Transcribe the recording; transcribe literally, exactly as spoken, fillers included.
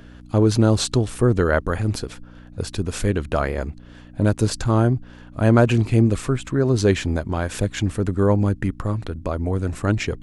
I was now still further apprehensive as to the fate of Diane, and at this time I imagine came the first realization that my affection for the girl might be prompted by more than friendship,